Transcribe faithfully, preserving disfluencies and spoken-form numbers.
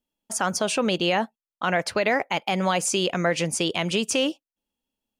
on social media on our Twitter at N Y C Emergency M G T,